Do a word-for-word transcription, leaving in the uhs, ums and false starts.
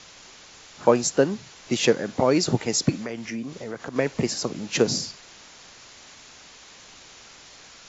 For instance, they should have employees who can speak Mandarin and recommend places of interest.